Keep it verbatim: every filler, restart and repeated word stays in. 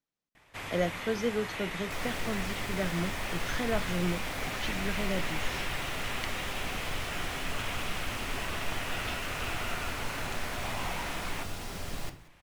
Elle a creusé l'autre brique perpendiculairement et très largement pour figurer la bûche.